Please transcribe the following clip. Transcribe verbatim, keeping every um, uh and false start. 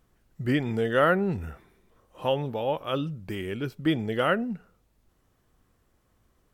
Bindegæren, han var aldeles bindegæren.